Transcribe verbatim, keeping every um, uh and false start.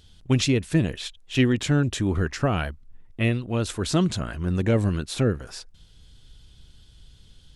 When she had finished, she returned to her tribe and was for some time in the government service.